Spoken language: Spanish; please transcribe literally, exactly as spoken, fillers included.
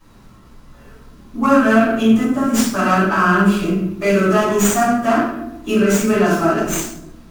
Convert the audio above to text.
Weber intenta disparar a Ángel, pero Danny salta y recibe las balas.